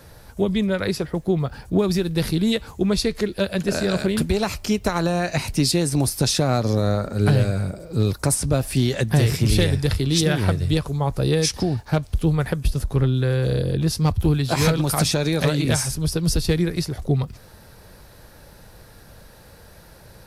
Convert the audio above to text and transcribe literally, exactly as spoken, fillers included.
وبين رئيس الحكومة ووزير الداخلية ومشاكل أنتسية أخرين. قبيله حكيت على احتجاز مستشار القصبة في الداخلية. الداخلية حب ياخذ معطيات. شكون؟ هبطوه ما نحبش تذكر الاسم، هبطوه للجيران. أحد مستشاري الرئيس. مستشاري رئيس الحكومة.